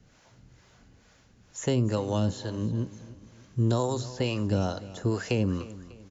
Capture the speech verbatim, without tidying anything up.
There was nothing to him.